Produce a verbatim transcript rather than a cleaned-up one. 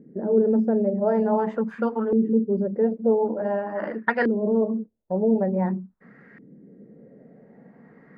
الأول مثلا الهواية إن هو يشوف شغله يشوف مذاكرته، آه، الحاجة اللي وراه عموما يعني.